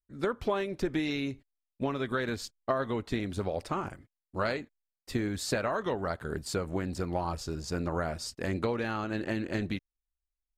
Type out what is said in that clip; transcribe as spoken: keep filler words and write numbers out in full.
they're playing to be one of the greatest Argo teams of all time, right? To set Argo records of wins and losses and the rest, and go down and, and, and be